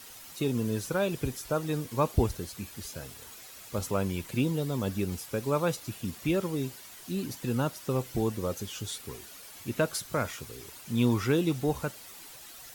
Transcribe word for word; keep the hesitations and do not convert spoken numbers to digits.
Термин «Израиль» представлен в апостольских писаниях. Послание к римлянам, одиннадцатая глава, стихи первый и с тринадцатого по двадцать шестой. Итак, спрашиваю, неужели Бог от...